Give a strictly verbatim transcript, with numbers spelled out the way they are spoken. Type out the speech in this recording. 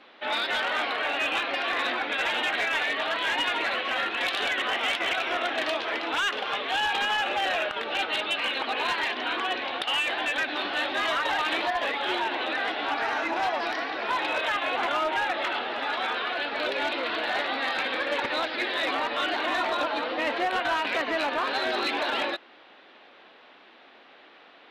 कैसे लगा कैसे लगा